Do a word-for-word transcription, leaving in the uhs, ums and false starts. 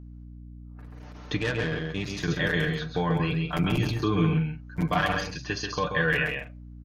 Together, these two areas form the Ames-Boone Combined Statistical Area.